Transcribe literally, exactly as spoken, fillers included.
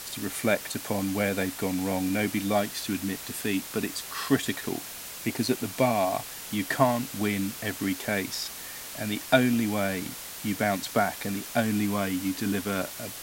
to reflect upon where they've gone wrong. Nobody likes to admit defeat, but it's critical, because at the bar you can't win every case, and the only way you bounce back and the only way you deliver a